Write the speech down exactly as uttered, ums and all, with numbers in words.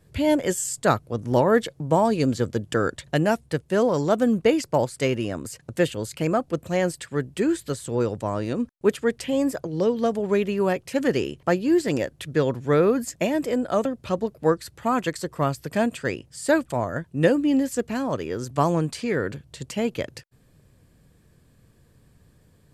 Pan is stuck with large volumes of the dirt, enough to fill eleven baseball stadiums. Officials came up with plans to reduce the soil volume, which retains low-level radioactivity, by using it to build roads and in other public works projects across the country. So far, no municipality has volunteered to take it.